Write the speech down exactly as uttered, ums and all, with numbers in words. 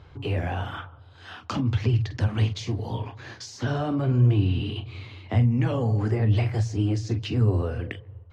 Era, complete the ritual, summon me, and know their legacy is secured.